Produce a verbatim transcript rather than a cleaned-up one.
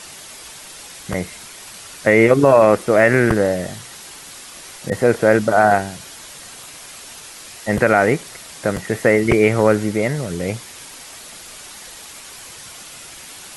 ماشي. آه، يلا سؤال. آه، نسأل سؤال بقى. انت اللي عليك. انت مش لسه قايل لي ايه هو الفي بي ان ولا ايه؟